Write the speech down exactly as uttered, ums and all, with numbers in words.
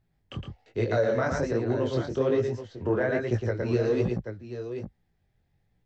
Eh, además, hay algunos sectores rurales que hasta el día de hoy, hasta el día de hoy